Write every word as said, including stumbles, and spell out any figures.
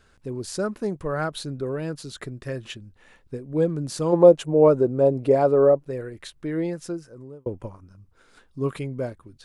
There was something perhaps in Dorance's contention that women so much more than men gather up their experiences and live upon them, looking backwards.